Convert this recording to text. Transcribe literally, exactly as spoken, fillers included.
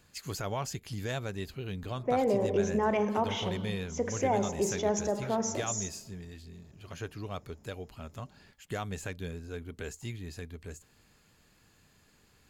Ce qu'il faut savoir, c'est que l'hiver va détruire une grande partie des maladies. Donc, on les met, moi, je les mets dans des sacs de plastique. Je, garde mes, mes, je rachète toujours un peu de terre au printemps. Je garde mes sacs de, sacs de plastique. J'ai des sacs de plastique.